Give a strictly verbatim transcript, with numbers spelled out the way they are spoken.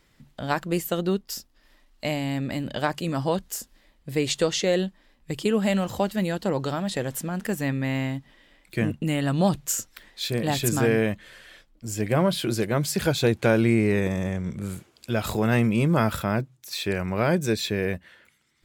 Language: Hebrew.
רק בהישרדות, הן רק אימהות ואשתו של, וכאילו הן הולכות ונהיות הולוגרמה של עצמן כזה, הן כן. נעלמות ש, לעצמן. שזה, זה גם משהו, זה גם שיחה שהייתה לי לאחרונה עם אימא אחת, שאמרה את זה ש...